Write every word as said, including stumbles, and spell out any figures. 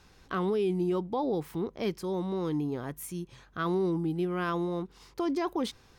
àwọn ènìyàn bọ̀wọ̀ fún ẹ̀tọ́ ọmọnìyàn àti àwọn òmìnira wọn tó jẹ́ kò